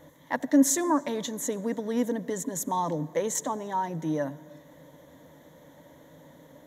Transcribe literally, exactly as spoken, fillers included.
At the Consumer Agency, we believe in a business model based on the idea